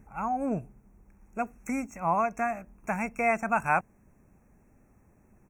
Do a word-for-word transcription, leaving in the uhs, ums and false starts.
เอ้าแล้วพี่อ๋อจะจะให้แก้ใช่ป่ะครับ